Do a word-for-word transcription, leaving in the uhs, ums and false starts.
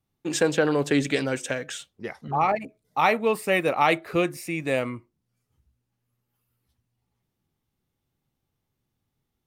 Cincinnati is getting those tags. Yeah. I I will say that I could see them